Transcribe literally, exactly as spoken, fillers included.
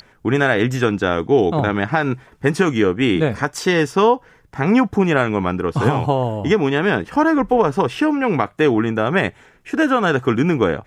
우리나라 엘지전자하고 어. 그다음에 한 벤처 기업이 네. 같이 해서 당뇨폰이라는 걸 만들었어요. 어허. 이게 뭐냐면 혈액을 뽑아서 시험용 막대에 올린 다음에 휴대전화에다 그걸 넣는 거예요.